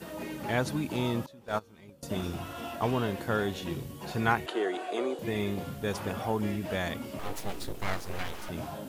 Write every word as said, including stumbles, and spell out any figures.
As we end two thousand eighteen, I want to encourage you to not carry anything that's been holding you back until two thousand nineteen.